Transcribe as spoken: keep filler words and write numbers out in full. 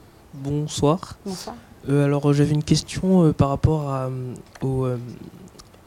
Bonsoir. Bonsoir. Euh, alors j'avais une question euh, par rapport à, euh, au, euh,